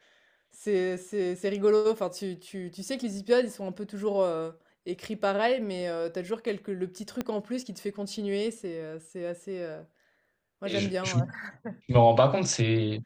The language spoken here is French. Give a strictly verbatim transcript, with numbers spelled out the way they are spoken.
C'est c'est c'est rigolo, enfin tu tu tu sais que les épisodes, ils sont un peu toujours, heu, écrits pareil, mais heu, tu as toujours quelque le petit truc en plus qui te fait continuer, c'est, heu, c'est assez, heu moi Et j'aime je bien, je ouais. je me rends pas compte, c'est